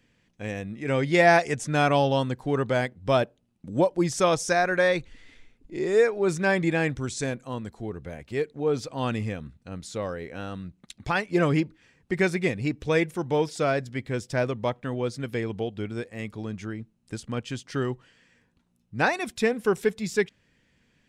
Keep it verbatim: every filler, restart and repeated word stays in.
And, you know, yeah, it's not all on the quarterback, but what we saw Saturday, it was ninety-nine percent on the quarterback. It was on him. I'm sorry. Um, you know, he because, again, he played for both sides because Tyler Buchner wasn't available due to the ankle injury. This much is true. nine of ten for fifty-six.